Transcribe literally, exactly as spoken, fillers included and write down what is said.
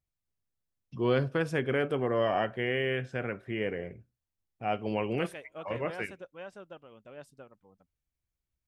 Huésped secreto, pero ¿a qué se refiere? ¿A como algún Ok, espía ok, o algo voy a así? hacer, voy a hacer otra pregunta, voy a hacer otra pregunta.